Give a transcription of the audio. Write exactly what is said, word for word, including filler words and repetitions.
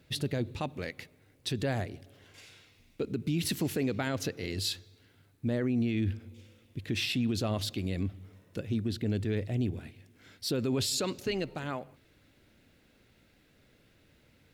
to go public today. But the beautiful thing about it is Mary knew, because she was asking him, that he was going to do it anyway. So there was something about